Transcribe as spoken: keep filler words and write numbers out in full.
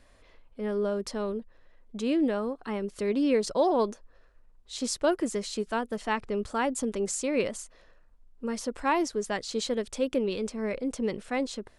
in a low tone. "Do you know I am thirty years old?" She spoke as if she thought the fact implied something serious. My surprise was that she should have taken me into her intimate friendship